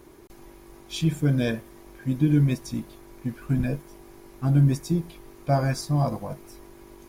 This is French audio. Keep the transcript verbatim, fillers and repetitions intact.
Chiffonnet, puis deux domestiques, puis Prunette, un domestique paraissant à droite.